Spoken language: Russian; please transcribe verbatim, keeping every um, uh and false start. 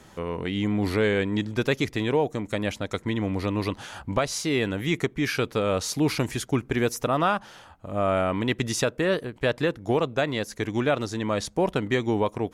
Им уже не для таких тренировок, им, конечно, как минимум уже нужен бассейн. Вика пишет: слушаем физкульт «Привет, страна». Мне пятьдесят пять лет, город Донецк. Регулярно занимаюсь спортом, бегаю вокруг